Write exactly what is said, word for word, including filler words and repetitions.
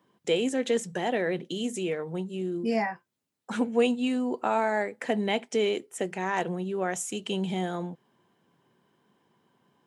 days are just better and easier when you yeah. when you are connected to God, when you are seeking him.